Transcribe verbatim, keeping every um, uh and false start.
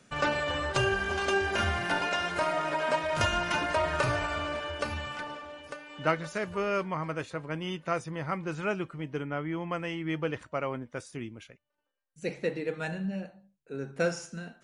ډاکټر صاحب محمد اشرف غنی، تاسو مې هم د زړه له کومې درناوي ومنئ، وی بل خبرونه ته ستړي مشئ. زه ډېره مننه له تاسو نه